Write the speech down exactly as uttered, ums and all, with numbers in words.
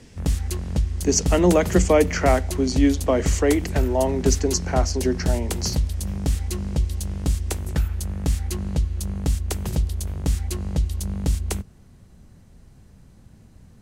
This unelectrified track was used by freight and long-distance passenger trains.